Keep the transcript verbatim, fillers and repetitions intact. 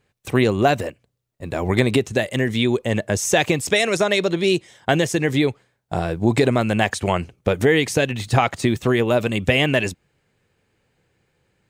three eleven. And uh, we're going to get to that interview in a second. Spann was unable to be on this interview. Uh, we'll get him on the next one. But very excited to talk to three eleven, a band that is